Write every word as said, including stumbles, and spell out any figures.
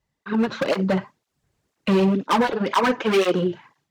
محمد فؤاد ده، آمم عمر عمر كمال.